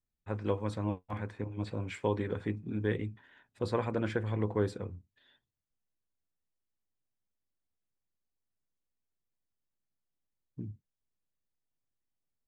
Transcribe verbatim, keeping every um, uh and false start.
حد لو مثلا واحد فيهم مثلا مش فاضي يبقى في الباقي. فصراحة ده أنا شايفه حل كويس أوي.